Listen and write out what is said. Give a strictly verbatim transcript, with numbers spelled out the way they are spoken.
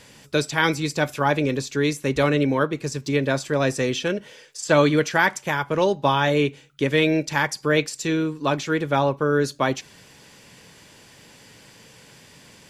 Those towns used to have thriving industries. They don't anymore because of deindustrialization. So you attract capital by giving tax breaks to luxury developers, by